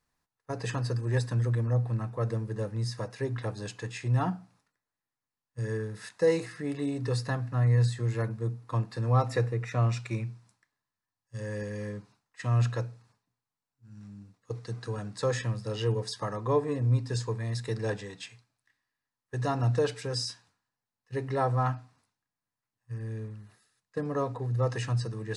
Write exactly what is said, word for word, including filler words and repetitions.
W dwa tysiące dwudziestym drugim roku nakładem wydawnictwa Tryglav ze Szczecina. W tej chwili dostępna jest już jakby kontynuacja tej książki. Książka pod tytułem Co się zdarzyło w Swarogowie? Mity słowiańskie dla dzieci. Wydana też przez Tryglava. W tym roku, w dwa tysiące dwudziestym